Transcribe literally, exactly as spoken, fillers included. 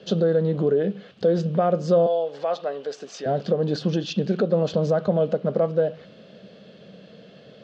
jeszcze do Jeleniej Góry. To jest bardzo ważna inwestycja, która będzie służyć nie tylko Dolnoślązakom, ale tak naprawdę